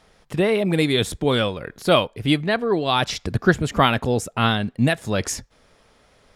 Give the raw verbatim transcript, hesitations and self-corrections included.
Today, I'm going to give you a spoiler alert. So, if you've never watched The Christmas Chronicles on Netflix,